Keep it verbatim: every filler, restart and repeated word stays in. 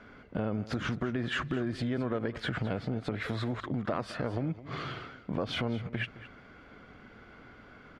ähm, zu schubladisieren oder wegzuschmeißen. Jetzt habe ich versucht, um das herum, was schon